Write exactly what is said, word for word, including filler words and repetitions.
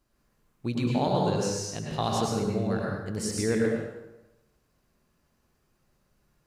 We do all of this, and possibly more, in the spirit of